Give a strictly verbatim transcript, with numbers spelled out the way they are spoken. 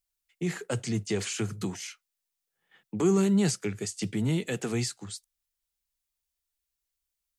их отлетевших душ. Было несколько степеней этого искусства.